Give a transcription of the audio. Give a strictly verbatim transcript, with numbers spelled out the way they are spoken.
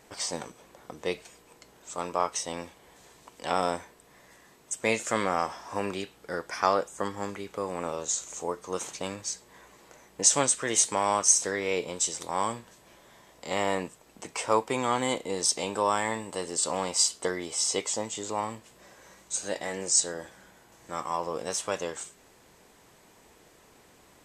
a big fun boxing. Uh, it's made from a Home Depot or pallet from Home Depot, one of those forklift things. This one's pretty small. It's thirty-eight inches long, and the coping on it is angle iron that is only thirty-six inches long. So the ends are not all the way. That's why they're